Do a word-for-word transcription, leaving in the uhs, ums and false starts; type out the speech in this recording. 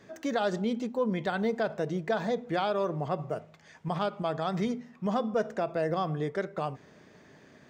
की राजनीति को मिटाने का तरीका है प्यार और मोहब्बत। महात्मा गांधी मोहब्बत का पैगाम लेकर काम